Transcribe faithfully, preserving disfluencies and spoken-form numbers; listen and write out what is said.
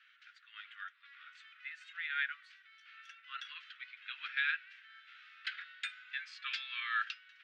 that's going to our clip-on. So with these three items unhooked, we can go ahead, install our